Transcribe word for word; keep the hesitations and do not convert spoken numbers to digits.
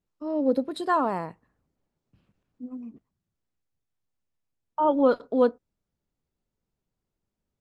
哦，我都不知道哎。嗯，哦，我我